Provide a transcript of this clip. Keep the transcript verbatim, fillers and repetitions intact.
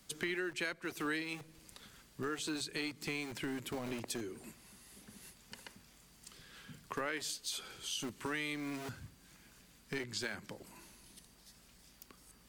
Peter chapter three, verses eighteen through twenty-two. Christ's supreme example.